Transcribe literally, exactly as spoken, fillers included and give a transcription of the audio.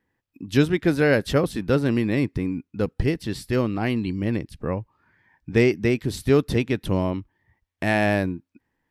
just because they're at Chelsea doesn't mean anything. The pitch is still ninety minutes, bro. They they could still take it to them, and